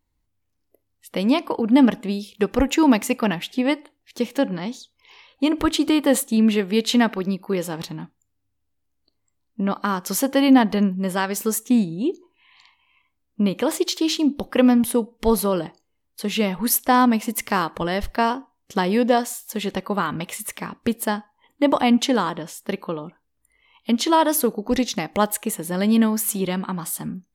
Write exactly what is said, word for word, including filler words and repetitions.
Stejně jako u Dne mrtvých doporučuji Mexiko navštívit v těchto dnech, jen počítejte s tím, že většina podniků je zavřena. No a co se tedy na Den nezávislosti jí? Nejklasičtějším pokrmem jsou pozole, což je hustá mexická polévka, tlayudas, což je taková mexická pizza, nebo enchiladas tricolor. Enchiladas jsou kukuřičné placky se zeleninou, sýrem a masem.